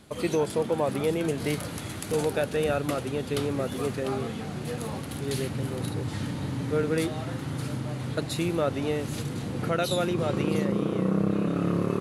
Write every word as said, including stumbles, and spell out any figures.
काफ़ी दोस्तों को मादियाँ नहीं मिलती तो वो कहते हैं यार मादियाँ चाहिए मादियाँ चाहिए। ये देखें दोस्तों बड़ी बड़ी अच्छी मादियाँ, खड़क वाली मादियाँ हैं।